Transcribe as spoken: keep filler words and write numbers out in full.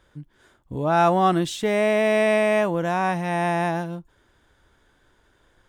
Oh, I wanna share what I have.